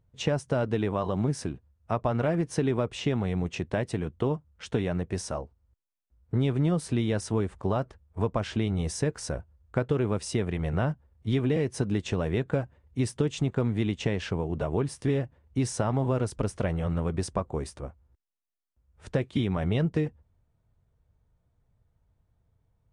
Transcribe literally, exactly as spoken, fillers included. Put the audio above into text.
Часто одолевала мысль, а понравится ли вообще моему читателю то, что я написал? Не внес ли я свой вклад в опошление секса, который во все времена является для человека источником величайшего удовольствия и самого распространенного беспокойства? В такие моменты